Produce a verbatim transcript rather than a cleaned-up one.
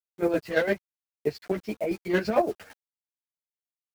military is twenty-eight years old.